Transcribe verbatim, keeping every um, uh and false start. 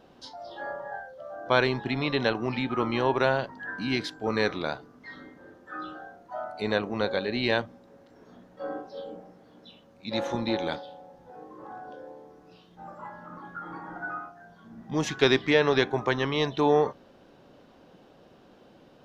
para imprimir en algún libro mi obra y exponerla en alguna galería y difundirla. Música de piano de acompañamiento